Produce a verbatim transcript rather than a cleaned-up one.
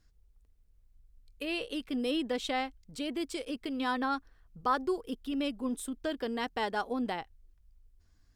एह् इक नेही दशा ऐ जेह्‌दे च इक ञ्याणा बाद्धू इक्किमें गुणसूत्र कन्नै पैदा होंदा ऐ।